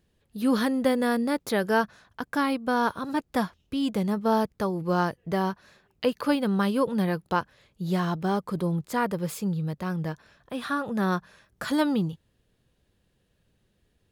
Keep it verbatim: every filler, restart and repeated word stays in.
ꯌꯨꯍꯟꯗꯅ ꯅꯠꯇ꯭ꯔꯒ ꯑꯀꯥꯏꯕ ꯑꯃꯠꯇ ꯄꯤꯗꯅꯕ ꯇꯧꯕꯗ ꯑꯩꯈꯣꯏꯅ ꯃꯥꯌꯣꯛꯅꯔꯛꯄ ꯌꯥꯕ ꯈꯨꯗꯣꯡꯆꯥꯗꯕꯁꯤꯡꯒꯤ ꯃꯇꯥꯡꯗ ꯑꯩꯍꯥꯛꯅ ꯈꯜꯂꯝꯃꯤꯅꯤ ꯫